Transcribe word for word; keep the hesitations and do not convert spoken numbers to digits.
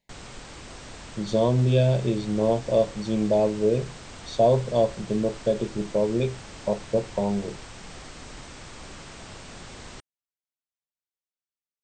Zambia is north of Zimbabwe, south of Democratic Republic of the Congo.